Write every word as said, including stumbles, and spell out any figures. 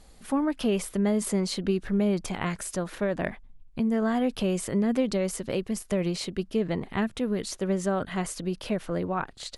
former case, the medicine should be permitted to act still further. In the latter case, another dose of A P U S thirty should be given, after which the result has to be carefully watched.